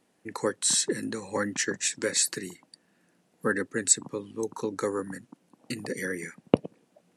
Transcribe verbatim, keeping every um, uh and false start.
Courts and the Hornchurch Vestry were the principal local government in the area.